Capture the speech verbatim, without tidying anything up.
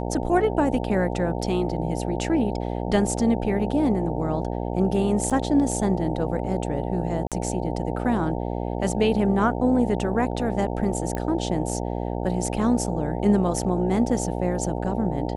Supported by the character obtained in his retreat, Dunstan appeared again in the world and gained such an ascendant over Edred, who had succeeded to the crown, as made him not only the director of that prince's conscience, but his counselor in the most momentous affairs of government.